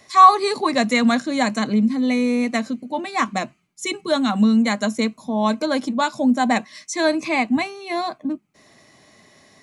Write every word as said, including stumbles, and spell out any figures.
เท่าที่คุยกับเจมส์ไว้คืออยากจัดริมทะเลแต่คือกูก็ไม่อยากแบบสิ้นเปลืองอ่ะมึงอยากจะเซฟคอสก็เลยคิดว่าคงจะแบบเชิญแขกไม่เยอะหรือ